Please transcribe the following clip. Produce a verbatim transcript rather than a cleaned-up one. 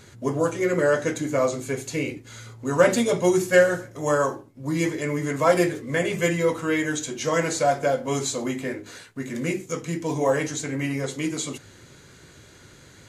Woodworking in America two thousand fifteen. We're renting a booth there where we've and we've invited many video creators to join us at that booth so we can we can meet the people who are interested in meeting us, meet the subscribers.